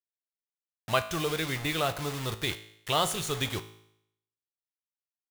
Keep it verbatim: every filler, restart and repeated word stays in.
മറ്റുള്ളവരെ വിഡ്ഢികളാക്കുന്നത് നിർത്തി ക്ലാസ്സിൽ ശ്രദ്ധിക്കൂ.